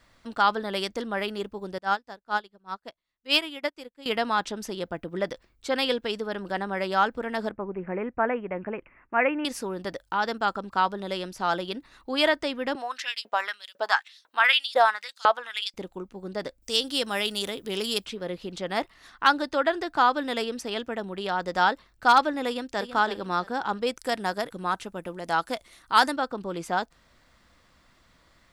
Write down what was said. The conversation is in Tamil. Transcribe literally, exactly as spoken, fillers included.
காவல் நிலையத்தில் மழைநீர் புகுந்ததால் தற்காலிகமாக வேறு இடத்திற்கு இடமாற்றம் செய்யப்பட்டுள்ளது. சென்னையில் பெய்து வரும் கனமழையால் புறநகர் பகுதிகளில் பல இடங்களில் மழைநீர் சூழ்ந்தது. ஆதம்பாக்கம் காவல் நிலையம் சாலையின் உயரத்தை விட மூன்று அடி பள்ளம் இருப்பதால் மழைநீரானது காவல் நிலையத்திற்குள் புகுந்தது. தேங்கிய மழைநீரை வெளியேற்றி வருகின்றனர். அங்கு தொடர்ந்து காவல் நிலையம் செயல்பட முடியாததால் காவல் நிலையம் தற்காலிகமாக அம்பேத்கர் நகர் மாற்றப்பட்டுள்ளதாக ஆதம்பாக்கம் போலீசார்